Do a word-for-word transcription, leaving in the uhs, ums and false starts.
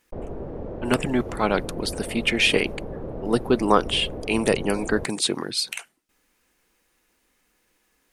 Another new product was the Future Shake, a liquid lunch aimed at younger consumers.